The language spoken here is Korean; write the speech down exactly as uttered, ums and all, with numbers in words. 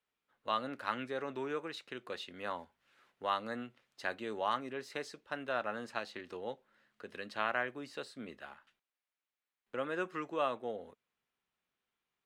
왕은 강제로 노역을 시킬 것이며 왕은 자기의 왕위를 세습한다라는 사실도 그들은 잘 알고 있었습니다. 그럼에도 불구하고